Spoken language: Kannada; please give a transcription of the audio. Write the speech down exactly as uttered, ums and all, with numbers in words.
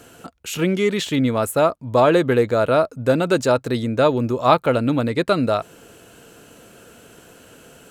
ಶೃಂಗೇರಿ ಶ್ರೀನಿವಾಸ, ಬಾಳೆ ಬೆಳೆಗಾರ, ದನದ ಜಾತ್ರೆಯಿಂದ ಒಂದು ಆಕಳನ್ನು ಮನೆಗೆ ತಂದ.